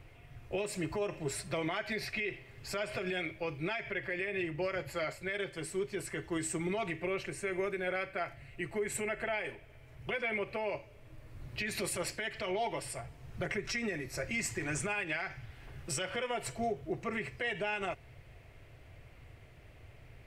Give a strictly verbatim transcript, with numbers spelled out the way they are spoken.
Osmi korpus dalmatinski, sastavljen od najprekaljenijih boraca s Neretve, Sutjeske, koji su mnogi prošli sve godine rata i koji su na kraju. Gledajmo to čisto s aspekta logosa, dakle činjenica, istine, znanja, za Hrvatsku u prvih pet dana